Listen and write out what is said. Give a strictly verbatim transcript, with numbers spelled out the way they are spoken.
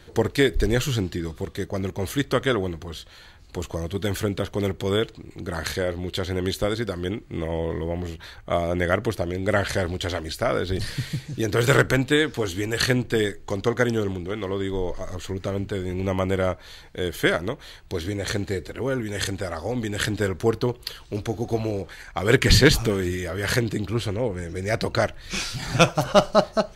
¿Por qué? Tenía su sentido, porque cuando el conflicto aquel, bueno, pues, pues cuando tú te enfrentas con el poder, granjeas muchas enemistades y también, no lo vamos a negar, pues también granjeas muchas amistades. Y, y entonces de repente, pues viene gente, con todo el cariño del mundo, ¿eh? No lo digo absolutamente de ninguna manera eh, fea, ¿no? Pues viene gente de Teruel, viene gente de Aragón, viene gente del puerto, un poco como, a ver qué es esto, y había gente incluso, ¿no? Venía a tocar.